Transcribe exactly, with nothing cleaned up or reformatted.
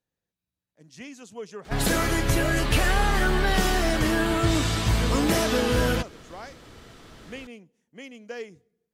And Jesus was your house. So that you're the kind of man who will never look. Right? Meaning, meaning they